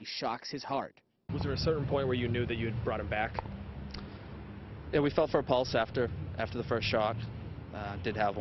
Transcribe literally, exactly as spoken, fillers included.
shocks his heart. Was there a certain point where you knew that you had brought him back? Yeah, we felt for a pulse after after the first shock. Uh, did have one.